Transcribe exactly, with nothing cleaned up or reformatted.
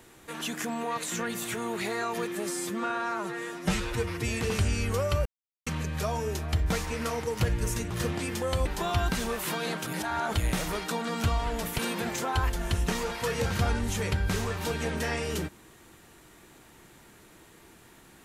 You can walk straight through hell with a smile. You could be the hero, get the gold. Breaking all the records, it could be broke. We'll do it for you, but how you ever gonna know if you even try? Do it for your country, do it for your name.